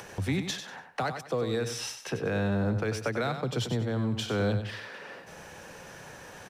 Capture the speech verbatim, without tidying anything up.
Witch. Tak, to jest, to jest ta gra, chociaż nie wiem, czy